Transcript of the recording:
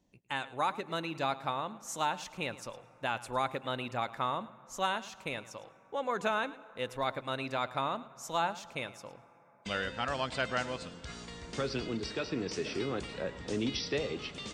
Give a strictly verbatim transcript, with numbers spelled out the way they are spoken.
at rocketmoney.com slash cancel. That's rocketmoney.com slash cancel. One more time, it's rocketmoney.com slash cancel. Larry O'Connor alongside Brian Wilson. The President, when discussing this issue at, at, in each stage,